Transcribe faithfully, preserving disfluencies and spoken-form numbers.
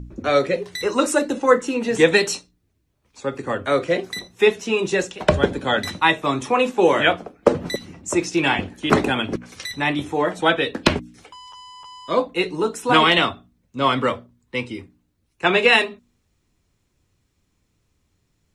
Okay. It looks like the fourteen just... Give it. Swipe the card. Okay. fifteen just... Swipe the card. iPhone twenty-four. Yep. sixty-nine. Keep it coming. ninety-four. Swipe it. Oh, it looks like... No, I know. No, I'm broke. Thank you. Come again.